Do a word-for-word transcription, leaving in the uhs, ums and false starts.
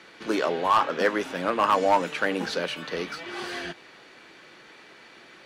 a lot of everything. I don't know how long a training session takes.